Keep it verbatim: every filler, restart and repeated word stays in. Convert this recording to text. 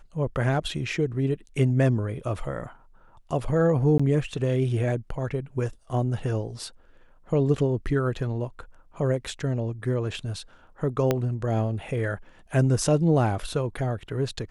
or perhaps he should read it in memory of her, of her whom yesterday he had parted with on the hills, her little Puritan look, her external girlishness, her golden brown hair, and the sudden laugh so characteristic